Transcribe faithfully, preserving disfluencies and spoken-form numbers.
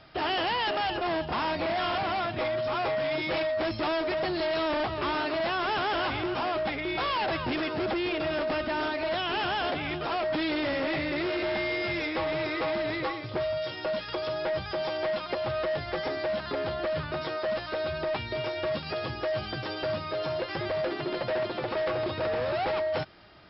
ਮੈਨੂੰ ਆ ਗਿਆ ਨੀ ਸਾਬੀ ਇੱਕ ਜੋਗ ਢੱਲਿਓ ਆ ਗਿਆ ਸਾਬੀ ਮਿੱਠੀ ਮਿੱਠੀ ਬੀਨ ਵਜਾ ਗਿਆ ਨੀ ਸਾਬੀ